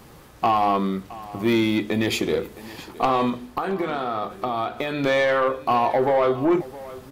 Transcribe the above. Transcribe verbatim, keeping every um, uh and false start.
um, the initiative. Um, I'm going to uh, end there, uh, although I would